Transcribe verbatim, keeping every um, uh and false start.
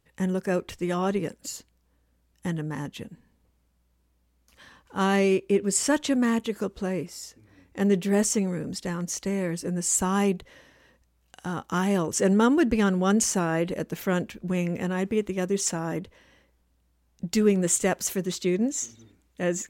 and look out to the audience and imagine. I it was such a magical place, and the dressing rooms downstairs and the side uh, aisles. And Mom would be on one side at the front wing, and I'd be at the other side doing the steps for the students, mm-hmm. as